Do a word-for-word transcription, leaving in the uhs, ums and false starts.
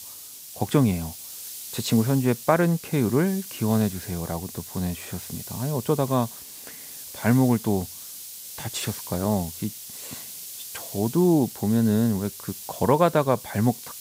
걱정이에요. 제 친구 현주의 빠른 쾌유를 기원해주세요 라고 또 보내주셨습니다. 아니, 어쩌다가 발목을 또 다치셨을까요? 저도 보면은 왜 그 걸어가다가 발목 탁